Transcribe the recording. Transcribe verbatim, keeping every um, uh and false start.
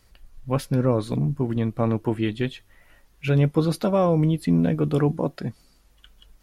"Własny rozum powinien panu powiedzieć, że nie pozostawało mi nic innego do roboty."